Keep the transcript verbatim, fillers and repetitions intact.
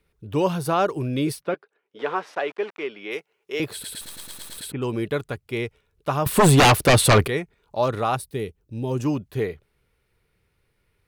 दो हज़ार उन्नीस तक यहां साइकिल के लिए एक सौ किलोमीटर तक के तहफ़्फ़ुज़ याफ़्ता सड़कें और रास्ते मौजूद थे।